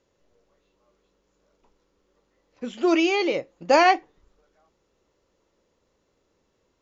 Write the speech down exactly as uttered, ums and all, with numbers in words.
сдурели да